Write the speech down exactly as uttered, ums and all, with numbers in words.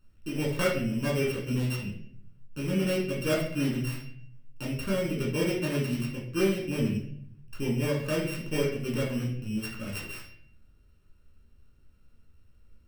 It will threaten the mothers of the nation, eliminate the just grievance, and turn the devoted energies of brilliant women to a more ardent support of the government in this crisis.